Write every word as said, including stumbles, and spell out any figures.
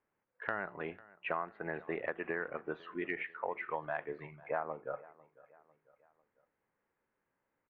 Currently, Johnson is the editor of the Swedish cultural magazine Galago.